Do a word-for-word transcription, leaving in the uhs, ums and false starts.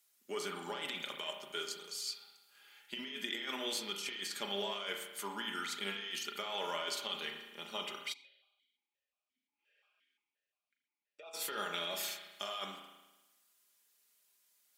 was in writing about the business. He made the animals in the chase come alive for readers in an age that valorized hunting and hunters. That's fair enough. Um,